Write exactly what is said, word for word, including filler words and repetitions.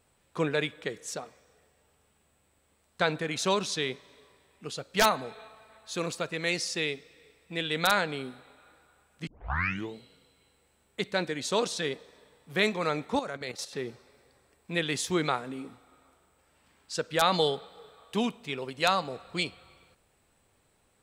con la ricchezza. Tante risorse, lo sappiamo, sono state messe nelle mani di Dio e tante risorse vengono ancora messe nelle sue mani. Sappiamo tutti, lo vediamo qui,